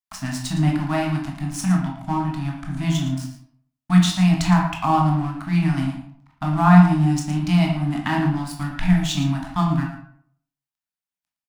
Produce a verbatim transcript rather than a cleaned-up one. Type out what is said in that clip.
to make away with a considerable quantity of provisions, which they attacked all the more greedily, arriving as they did when the animals were perishing with hunger.